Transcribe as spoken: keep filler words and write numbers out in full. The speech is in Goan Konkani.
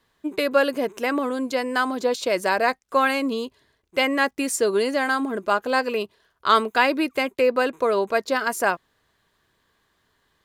टेबल घेतलें म्हणून जेन्ना म्हज्या शेजाऱ्याक कळ्ळें न्ही तेन्ना तीं सगळीं जाणां म्हणपाक लागलीं आमकांय बी तें टेबल पळोवपाचें आसा.